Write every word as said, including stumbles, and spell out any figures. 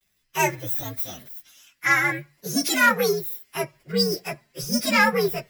of the sentence. Um, he can always, uh, re, uh, he can always appeal